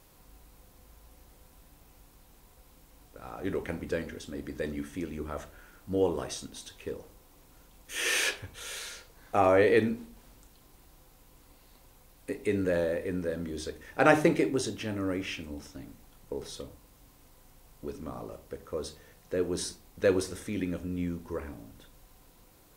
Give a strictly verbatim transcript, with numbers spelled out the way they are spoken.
uh, you know, can be dangerous. Maybe then you feel you have more license to kill. uh, in in their in their music, and I think it was a generational thing also with Mahler, because there was there was the feeling of new ground.